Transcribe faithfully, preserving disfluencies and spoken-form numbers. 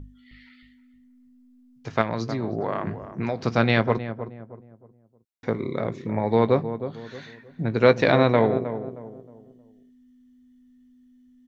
انت فاهم قصدي. ونقطة تانية برضه في ال- في الموضوع ده، ان دلوقتي انا لو